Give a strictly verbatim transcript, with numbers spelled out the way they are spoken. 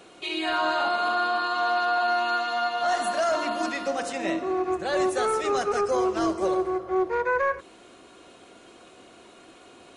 Aj zdrav mi budi domaćine, zdravica svima tako naokolo.